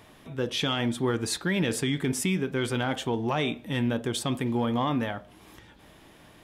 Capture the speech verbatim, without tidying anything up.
that shines where the screen is, so you can see that there's an actual light and that there's something going on there.